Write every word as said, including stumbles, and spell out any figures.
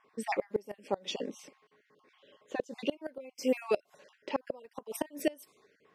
that represent functions. So to begin, we're going to talk about a couple sentences